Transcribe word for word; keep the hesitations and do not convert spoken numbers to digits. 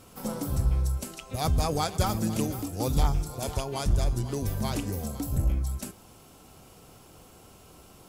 bàbá wa dá mi lóhùn ọlá, bàbá wa dá mi lóhùn ayọ̀.